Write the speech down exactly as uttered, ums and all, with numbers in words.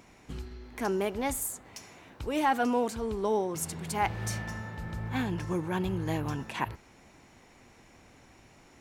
Come, Magnus. We have immortal laws to protect. And we're running low on cat.